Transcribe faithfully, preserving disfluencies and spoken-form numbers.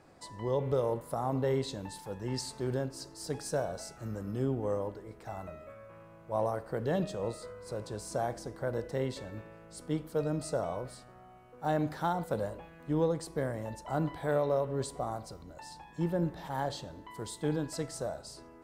will build foundations for these students' success in the new world economy, while our credentials, such as SACS accreditation, speak for themselves. I am confident you will experience unparalleled responsiveness, even passion for student success,